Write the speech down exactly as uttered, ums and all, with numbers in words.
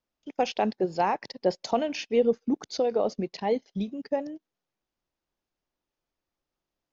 Verstand gesagt, dass tonnenschwere Flugzeuge aus Metall fliegen können?